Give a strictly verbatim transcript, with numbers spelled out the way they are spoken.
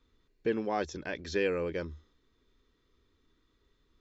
Bin White and X Zero again.